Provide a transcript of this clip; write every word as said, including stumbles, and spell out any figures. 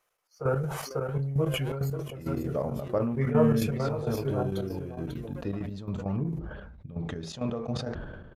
Ça, au niveau du reste, et bah, on n'a pas non plus des heures de, de télévision devant nous. Donc, euh, si on doit consacrer